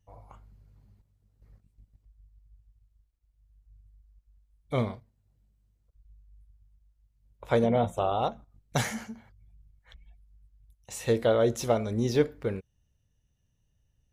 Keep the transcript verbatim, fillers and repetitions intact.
うん。ファイナルアンサー。正解はいちばんのにじゅっぷん。